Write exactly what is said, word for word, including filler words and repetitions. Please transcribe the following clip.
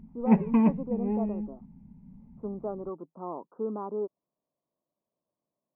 이와 인터뷰되는 자에게 중전으로부터 그 말을